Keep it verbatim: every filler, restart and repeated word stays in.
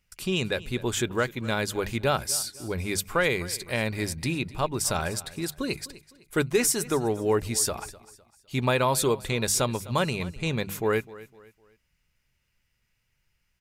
keen that people should recognize what he does. When he is praised and his deed publicized, he is pleased, for this is the reward he sought. He might also obtain a sum of money in payment for it.